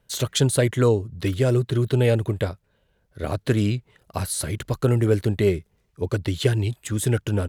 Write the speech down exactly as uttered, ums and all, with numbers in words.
Construction సైట్లో దెయ్యాలు తిరుగుతున్నాయనుకుంటా. రాత్రి ఆ సైట్ పక్క నుండి వెళ్తుంటే ఒక దెయ్యాన్ని చూసినట్టున్నాను.